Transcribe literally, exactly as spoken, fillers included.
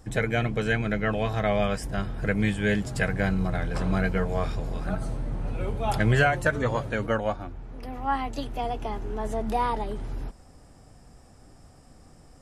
چرګانو په ځای مونږ ګډ غوښه راواغسته. رمیز ویل چې چرګان مه راغله زما د ګډ غوښه وخوره. رمیزه چرګ دې خوښ دی او ګډ غوښه؟ ګډ غوښه ټیک ده لکه مزهداره وي.